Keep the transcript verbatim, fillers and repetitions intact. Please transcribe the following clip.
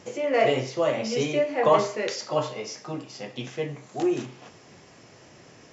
that is why I say cause cause at school is a different way